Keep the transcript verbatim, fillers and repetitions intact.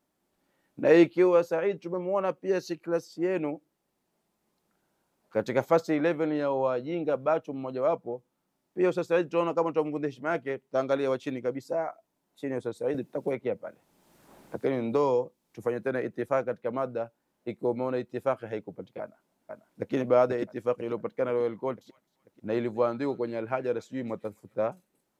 Na ikiwa Said tumemwona pia si klasi yenu katika first eleven ya wajinga bacho mmoja wapo, pia Ustaz Said tunaona kama tutamvunja heshima yake, tutaangalia wa chini kabisa, chini ya Ustaz Said tutakuwekea pale. Lakini ndo tufanye tena itifaki katika mada ikiwa umeona itifaki haikupatikana. Lakini baada ya itifaki iliyopatikana Royal Court na ilivyoandikwa kwenye Al-Hajar sijui mtafuta